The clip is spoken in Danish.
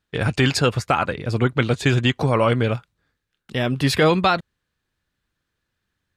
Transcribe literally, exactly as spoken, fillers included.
har deltaget fra start af. Altså, du ikke melder dig til, så de ikke kunne holde øje med dig. Jamen, de skal åbenbart